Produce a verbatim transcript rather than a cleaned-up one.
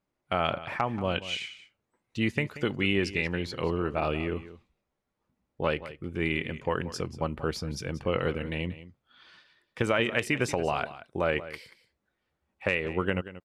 uh, how much do you think that we as gamers overvalue like the importance of one person's input or their name? Because I, I see this a lot. Like, hey, we're gonna